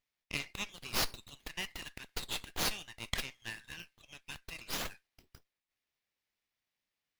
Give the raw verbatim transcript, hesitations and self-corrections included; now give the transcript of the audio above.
e è un disco contenente la partecipazione di Tim Mallett come batterista.